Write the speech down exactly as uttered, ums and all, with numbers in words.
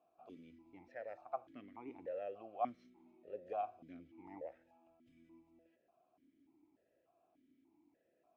ini yang saya rasakan pertama kali adalah luas, lega, dan mewah.